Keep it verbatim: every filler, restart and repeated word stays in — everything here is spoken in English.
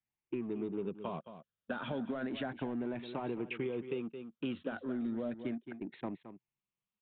in the middle of the park. That whole Granit Xhaka on the left side of a trio thing, is that really working? I think some, some